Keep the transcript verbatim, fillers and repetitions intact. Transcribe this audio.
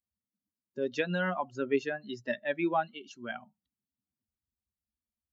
The general observation is that everyone aged well.